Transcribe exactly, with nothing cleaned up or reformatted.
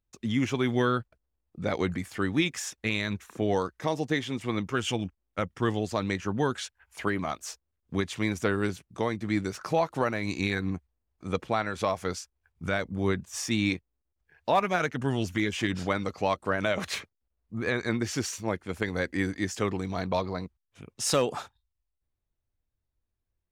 usually were. That would be three weeks. And for consultations with official approvals on major works, three months, which means there is going to be this clock running in the planner's office that would see automatic approvals be issued when the clock ran out. And, and this is like the thing that is, is totally mind-boggling. So